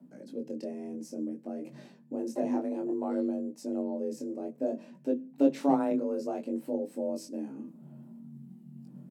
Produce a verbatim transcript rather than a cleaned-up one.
with the dance and with like Wednesday having a moment and all this, and like the the, the triangle is like in full force now.